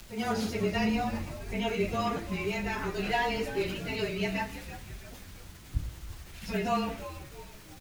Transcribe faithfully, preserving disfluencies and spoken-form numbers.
Señor subsecretario, señor director de vivienda, autoridades del Ministerio de Vivienda, sobre todo